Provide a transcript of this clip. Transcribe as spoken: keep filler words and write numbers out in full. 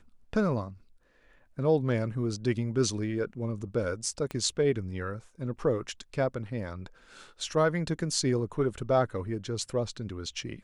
Penelon. An old man who was digging busily at one of the beds stuck his spade in the earth and approached, cap in hand, striving to conceal a quid of tobacco he had just thrust into his cheek.